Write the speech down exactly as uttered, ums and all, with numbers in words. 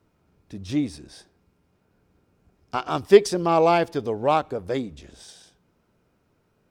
to Jesus. I'm fixing my life to the Rock of Ages.